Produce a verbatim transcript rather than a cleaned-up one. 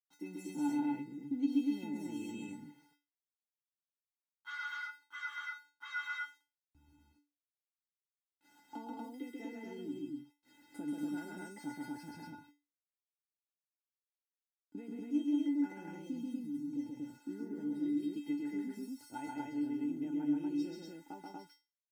Auf der Galerie von Franz Kafka. Wenn irgendeine hinwidere, lohnsüchtige Kunstreiterin der Mannschaft auf